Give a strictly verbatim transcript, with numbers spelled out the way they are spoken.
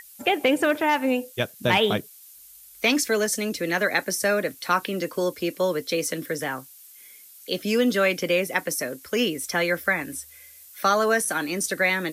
Good. Thanks so much for having me. Yep. Thanks. Bye. Bye. Thanks for listening to another episode of Talking to Cool People with Jason Frizzell. If you enjoyed today's episode, please tell your friends. Follow us on Instagram and